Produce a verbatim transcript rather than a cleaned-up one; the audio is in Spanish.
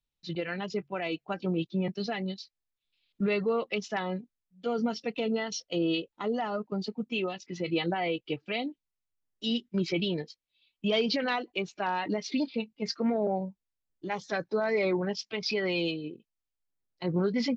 construyeron hace por ahí cuatro mil quinientos años. Luego están dos más pequeñas eh, al lado, consecutivas, que serían la de Kefren y Miserinos. Y adicional está la Esfinge, que es como la estatua de una especie de, algunos dicen